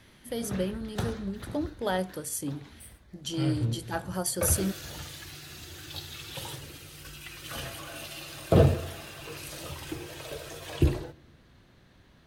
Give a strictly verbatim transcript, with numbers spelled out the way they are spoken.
Fez bem num nível muito completo, assim, de de Uhum. estar com o raciocínio